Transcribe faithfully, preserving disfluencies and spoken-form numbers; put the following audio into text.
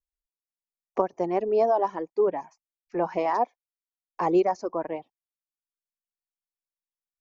por tener miedo a las alturas, flojear al ir a socorrer.